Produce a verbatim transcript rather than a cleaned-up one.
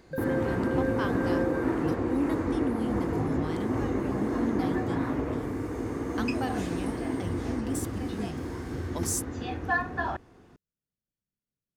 Fernando Pampanga ang unang Pinoy na gumawa ng baril noong nineteen thirty. Ang baril niya ay hugis bituin o